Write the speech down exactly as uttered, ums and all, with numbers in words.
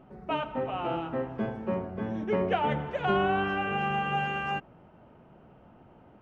Papà! Cacca!